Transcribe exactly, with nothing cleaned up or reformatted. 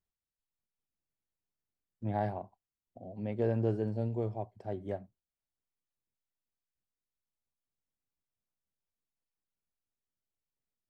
你还好哦，每个人的人生规划不太一样。